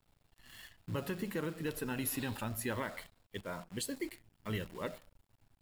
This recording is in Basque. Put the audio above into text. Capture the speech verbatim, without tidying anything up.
Batetik erretiratzen ari ziren frantziarrak, eta, bestetik, aliatuak.